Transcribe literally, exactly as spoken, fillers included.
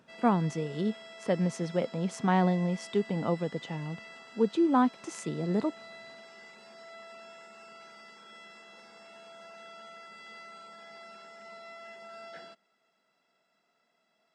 "Phronsie," said Missus Whitney, smilingly stooping over the child, "would you like to see a little